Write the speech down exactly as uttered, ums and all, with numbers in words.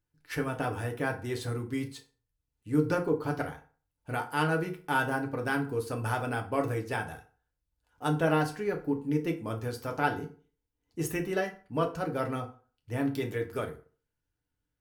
क्षमता भएका देशहरूबिच युद्धको खतरा र आणविक आदानप्रदानको सम्भावना बढ्दै जाँदा अन्तर्राष्ट्रिय कूटनीतिक मध्यस्थताले स्थितिलाई मत्थर गर्न ध्यान केन्द्रित गर्यो।